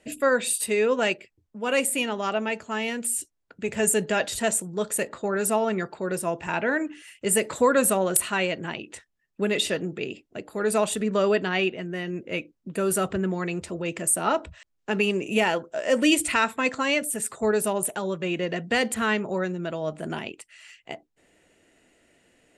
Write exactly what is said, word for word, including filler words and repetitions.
first too, like what I see in a lot of my clients, because the Dutch test looks at cortisol and your cortisol pattern, is that cortisol is high at night when it shouldn't be. Like cortisol should be low at night and then it goes up in the morning to wake us up. I mean, yeah, at least half my clients, this cortisol is elevated at bedtime or in the middle of the night.